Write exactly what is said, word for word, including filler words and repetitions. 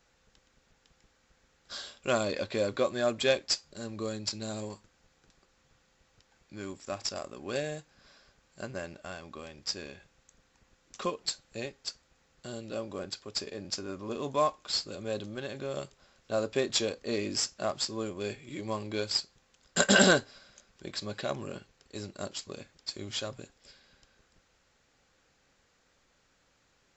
Right, okay, I've got my object. I'm going to now move that out of the way, and then I'm going to cut it, and I'm going to put it into the little box that I made a minute ago. Now the picture is absolutely humongous because my camera isn't actually too shabby.